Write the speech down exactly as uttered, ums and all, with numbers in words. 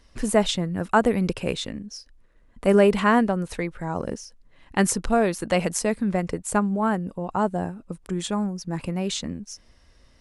possession of other indications. They laid hand on the three prowlers, and supposed that they had circumvented some one or other of Brujon's machinations.